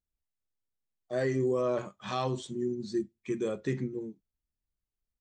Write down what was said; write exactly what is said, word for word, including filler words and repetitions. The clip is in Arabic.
ايوه، هاوس ميوزك كده، تكنو.